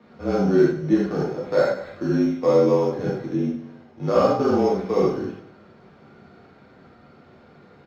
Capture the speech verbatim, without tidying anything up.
hundred different effects produced by low intensity non-thermal exposures.